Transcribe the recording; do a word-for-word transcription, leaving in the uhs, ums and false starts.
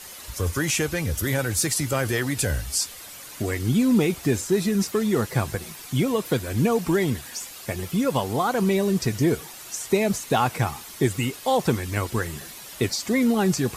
for free shipping and three sixty-five day returns. When you make decisions for your company, you look for the no-brainers. And if you have a lot of mailing to do, Stamps dot com is the ultimate no-brainer. It streamlines your